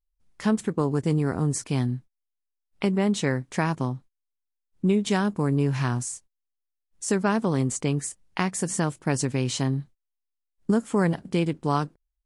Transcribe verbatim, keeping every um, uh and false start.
Comfortable within your own skin. Adventure, travel. New job or new house. Survival instincts, acts of self-preservation. Look for an updated blog